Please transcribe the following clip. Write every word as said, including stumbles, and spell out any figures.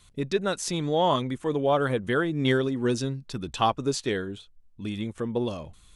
It did not seem long before the water had very nearly risen to the top of the stairs leading from below.